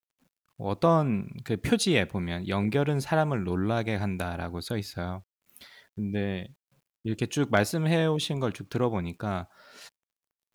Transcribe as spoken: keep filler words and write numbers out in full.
어떤 그 표지에 보면 "연결은 사람을 놀라게 한다."라고 써 있어요. 근데 이렇게 쭉 말씀해 오신 걸 쭉 들어보니까